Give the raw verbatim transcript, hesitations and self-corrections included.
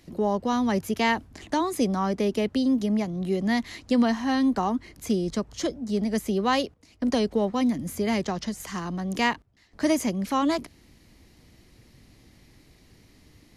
過關位置嘅。當時內地嘅邊檢人員呢，因為香港持續出現呢個示威，咁對過關人士呢係作出查問嘅，佢哋情況呢。